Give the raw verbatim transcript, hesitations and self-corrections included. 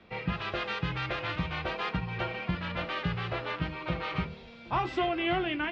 Also in the early nineties.